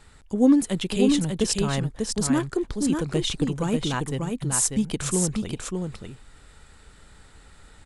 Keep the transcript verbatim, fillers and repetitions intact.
A woman's education, woman's at, education this time, at this time was not complete unless she could write Latin and speak it fluently.